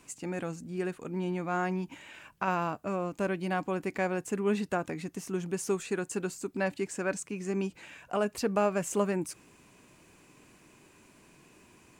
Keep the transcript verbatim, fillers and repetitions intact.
s těmi rozdíly v odměňování a o, ta rodinná politika je velice důležitá, takže ty služby jsou široce dostupné v těch severských zemích, ale třeba ve Slovinsku.